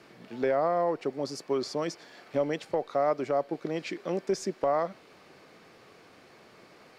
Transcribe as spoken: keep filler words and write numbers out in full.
layout, algumas exposições realmente focado já para o cliente antecipar